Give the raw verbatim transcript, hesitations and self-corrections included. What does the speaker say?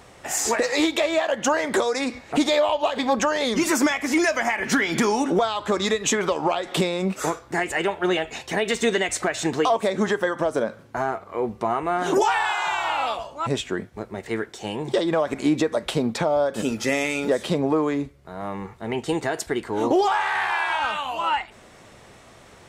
He, he had a dream, Cody. He gave all black people dreams. You just mad because you never had a dream, dude. Wow, Cody, you didn't choose the right king. Well, guys, I don't really... Can I just do the next question, please? Okay, who's your favorite president? Uh, Obama. Wow! History. What, my favorite king? Yeah, you know, like in Egypt, like King Tut. King James. Yeah, King Louis. Um, I mean, King Tut's pretty cool. Wow!